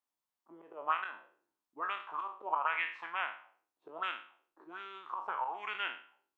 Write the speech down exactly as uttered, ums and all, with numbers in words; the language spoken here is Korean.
합니다만 물론 그것도 말하겠지만 저는 그것을 어우르는